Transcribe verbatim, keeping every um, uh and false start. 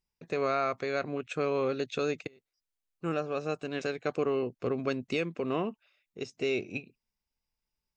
te va a pegar mucho el hecho de que no las vas a tener cerca por, por un buen tiempo, ¿no? Este, y